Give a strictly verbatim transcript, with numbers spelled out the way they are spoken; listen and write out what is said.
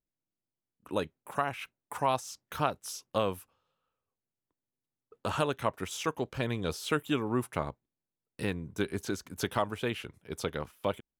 like crash cross cuts of a helicopter circle panning a circular rooftop, and it's it's, it's a conversation. It's like a fucking